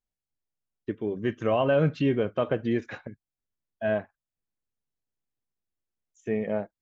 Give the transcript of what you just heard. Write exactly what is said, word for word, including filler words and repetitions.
Tipo, vitrola é antiga, toca disco. É, sim, é.